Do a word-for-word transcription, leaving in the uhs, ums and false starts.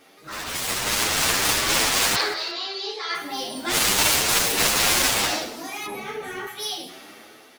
My name is Afrin.